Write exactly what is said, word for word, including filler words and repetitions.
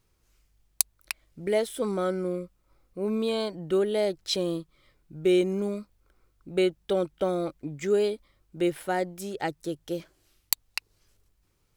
blesumanu, umie, dolece, benu, betonton, jue, befadi, akeke.